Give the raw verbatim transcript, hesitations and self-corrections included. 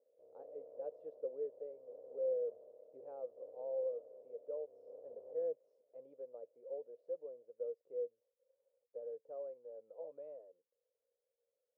I, that's just the weird thing where you have all of the adults and the parents and even like the older siblings of those kids that are telling them, oh man,